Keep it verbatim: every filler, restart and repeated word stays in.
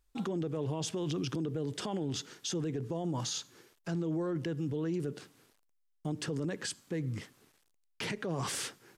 going to build hospitals, it was going to build tunnels so they could bomb us. And the world didn't believe it until the next big kickoff